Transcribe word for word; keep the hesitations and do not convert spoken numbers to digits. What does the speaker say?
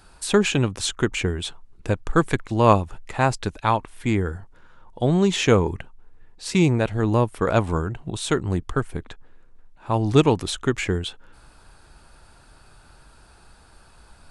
Assertion of the Scriptures that perfect love casteth out fear only showed, seeing that her love for Everard was certainly perfect, how little the Scriptures